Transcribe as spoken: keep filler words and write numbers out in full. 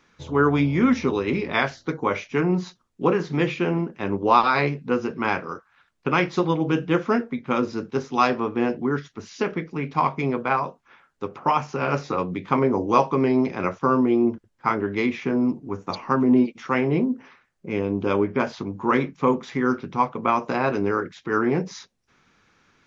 where we usually ask the questions, what is mission and why does it matter? Tonight's a little bit different because at this live event, we're specifically talking about the process of becoming a welcoming and affirming congregation with the Harmony training. And uh, we've got some great folks here to talk about that and their experience.